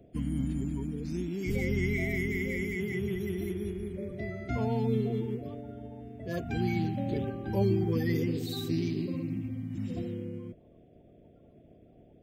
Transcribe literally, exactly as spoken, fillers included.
That we could always see.